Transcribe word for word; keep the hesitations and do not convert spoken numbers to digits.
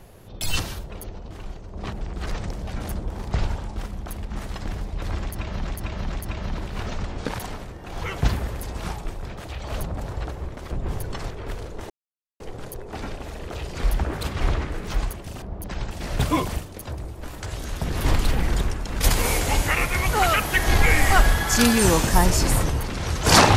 治癒を開始する。